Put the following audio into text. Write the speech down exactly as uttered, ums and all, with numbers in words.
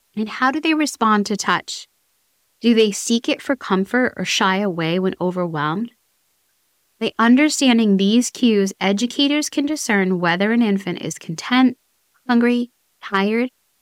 And how do they respond to touch? Do they seek it for comfort or shy away when overwhelmed? By understanding these cues, educators can discern whether an infant is content, hungry, tired,